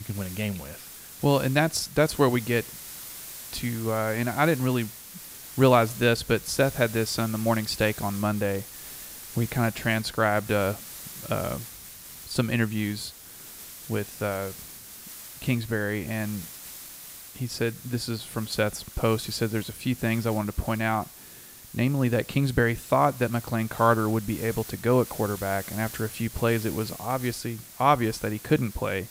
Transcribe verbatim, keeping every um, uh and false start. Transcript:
you can win a game with. Well, and that's that's where we get to, uh, and I didn't really realize this, but Seth had this on the morning steak on Monday. We kind of transcribed uh, uh, some interviews with uh, Kingsbury, and he said, this is from Seth's post, he said, there's a few things I wanted to point out, namely that Kingsbury thought that McLean Carter would be able to go at quarterback, and after a few plays it was obviously obvious that he couldn't play.